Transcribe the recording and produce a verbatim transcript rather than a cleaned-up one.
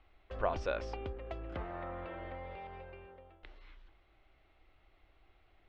process.